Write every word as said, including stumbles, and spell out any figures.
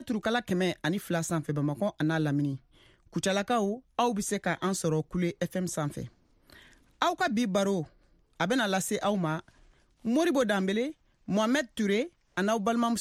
turukala kɛmɛ ani fila sanfɛ Bamakɔ an'a lamini. Kucalakaw aw bi se ka an sɔrɔ Kule F M sanfɛ. Aw ka bi baro a bena lase aw ma Moribo Dambele, Mohamed Touré, an'aw balimamuso